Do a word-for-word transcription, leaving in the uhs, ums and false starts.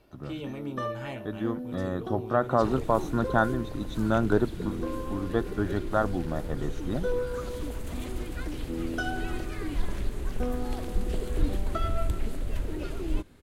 Kiยังไม่มีเงินให้หรอก Ve diyorum e, toprak kazdır aslında kendim işte içinden garip gurbet böcekler bulmaya hevesliyim.